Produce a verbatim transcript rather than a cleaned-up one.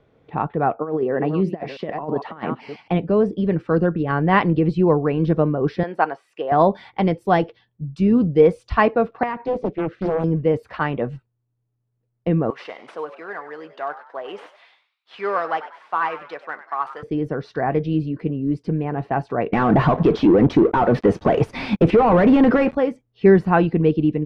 talked about earlier, and I use that shit all the time. And it goes even further beyond that and gives you a range of emotions on a scale. And it's like, do this type of practice if you're feeling this kind of emotion. So if you're in a really dark place, here are like five different processes or strategies you can use to manifest right now and to help get you into out of this place. If you're already in a great place, here's how you can make it even